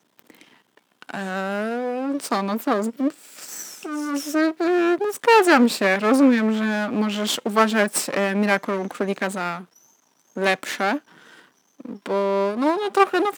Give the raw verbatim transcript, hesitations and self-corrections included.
Eee, co, no co? Z, z, no zgadzam się. Rozumiem, że możesz uważać e, Miraculum Królika za lepsze, bo no, no trochę, no